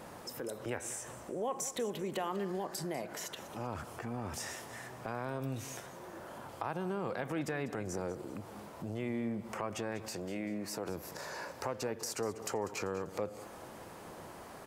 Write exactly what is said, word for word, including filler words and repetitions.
Philip. Yes. What's still to be done and what's next? Oh, God. Um, I don't know. Every day brings a new project, a new sort of project stroke torture, but